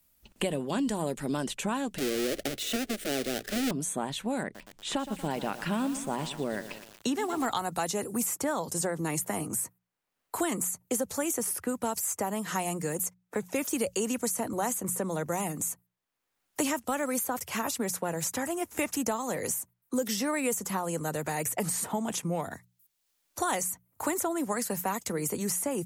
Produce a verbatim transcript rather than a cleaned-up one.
Get a one dollar per month trial period at shopify.com slash work. Shopify.com slash work. Even when we're on a budget, we still deserve nice things. Quince is a place to scoop up stunning high-end goods for fifty to eighty percent less than similar brands. They have buttery soft cashmere sweaters starting at fifty dollars, luxurious Italian leather bags, and so much more. Plus, Quince only works with factories that use safe,